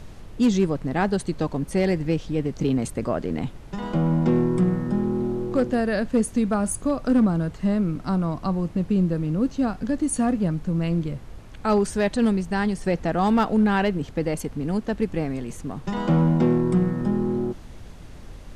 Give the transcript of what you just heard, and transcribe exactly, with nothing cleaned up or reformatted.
i životne radosti tokom cele dve hiljade trinaeste. godine. Kotar festui basko romanot hem, ano avutne pinda minutja gati sargjam tumenge. A u svečanom izdanju Sveta Roma u narednih pedeset minuta pripremili smo